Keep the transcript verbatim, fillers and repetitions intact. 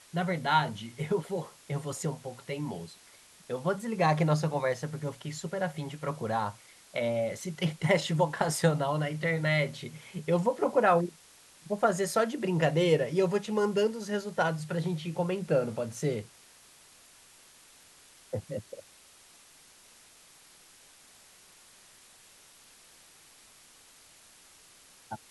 Na verdade, eu vou eu vou ser um pouco teimoso. Eu vou desligar aqui nossa conversa, porque eu fiquei super afim de procurar, eh, se tem teste vocacional na internet. Eu vou procurar um, vou fazer só de brincadeira e eu vou te mandando os resultados pra gente ir comentando, pode ser?